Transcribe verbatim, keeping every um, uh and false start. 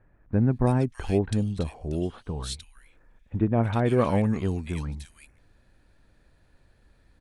Then the bride told him the whole story, and did not hide her own ill-doing.